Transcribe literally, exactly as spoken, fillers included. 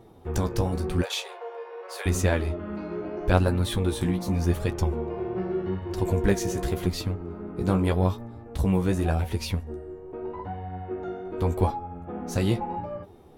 tentant de tout lâcher, se laisser aller, perdre la notion de celui qui nous effraie tant. Trop complexe est cette réflexion, et dans le miroir, trop mauvaise est la réflexion. Donc quoi? Ça y est?